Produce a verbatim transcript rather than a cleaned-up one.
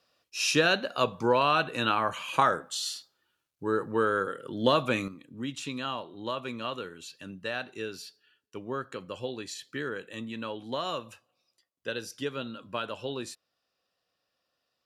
shed abroad in our hearts. We're, we're loving, reaching out, loving others, and that is the work of the Holy Spirit. And, you know, love that is given by the Holy Spirit